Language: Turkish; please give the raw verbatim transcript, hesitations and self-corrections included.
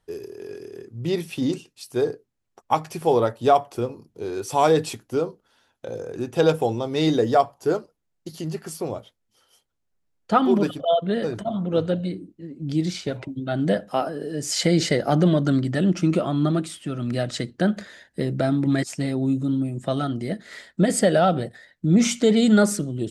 e, bir fiil işte aktif olarak yaptığım, e, sahaya çıktığım, e, telefonla, maille yaptığım ikinci kısmı var. Tam burada Buradaki abi, evet. tam Heh, burada bir e, giriş tamam. yapayım ben de. A- e, Şey şey adım adım gidelim çünkü anlamak istiyorum gerçekten. E, Ben bu mesleğe uygun muyum falan diye. Mesela abi, müşteriyi nasıl buluyorsun?